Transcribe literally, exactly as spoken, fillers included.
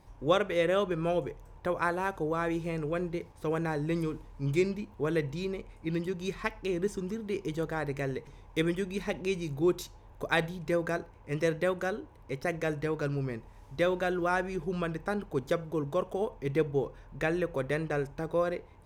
worɓe e rewɓe mawɓe taw ala ko wawi hen wonde so wona leñol gendi walla diine ina jogui haqqe resodirde e jogade galle eɓe jogui haqqeji gooti ko adi dewgal e nder dewgal e caggal dewgal mumen dewgal wawi hummande tan ko jabgol gorko o e debbo o galle ko dendal tagore